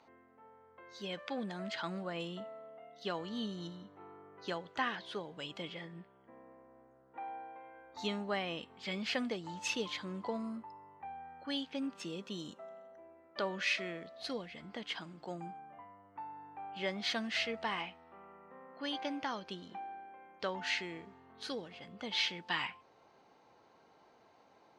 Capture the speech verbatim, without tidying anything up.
也不能成为有意义、有大作为的人。因为人生的一切成功，归根结底都是做人的成功，人生失败，归根到底都是做人的失败。